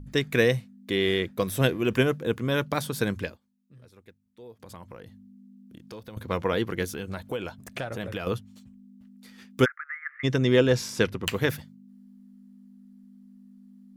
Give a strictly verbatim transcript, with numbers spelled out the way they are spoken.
cree que cuando son, el, primer, el primer paso es ser empleado. Es lo que todos pasamos por ahí. Y todos tenemos que pasar por ahí porque es una escuela, claro, ser claro. empleados. Pero el siguiente nivel es ser tu propio jefe.